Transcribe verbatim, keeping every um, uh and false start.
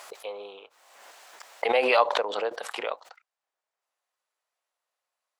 يعني دماغي اكتر وطريقه تفكيري اكتر.